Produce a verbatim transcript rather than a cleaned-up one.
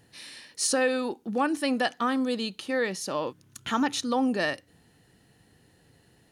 So one thing that I'm really curious of, how much longer